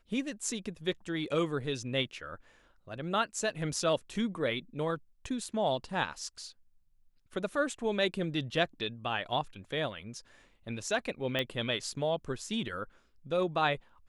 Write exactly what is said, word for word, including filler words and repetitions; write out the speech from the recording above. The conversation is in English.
He that seeketh victory over his nature, let him not set himself too great nor too small tasks. For the first will make him dejected by often failings, and the second will make him a small proceeder, though by